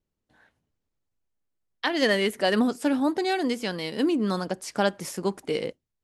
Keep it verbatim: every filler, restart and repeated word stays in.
あるじゃないですか。でも、それ本当にあるんですよね。海のなんか力ってすごくて。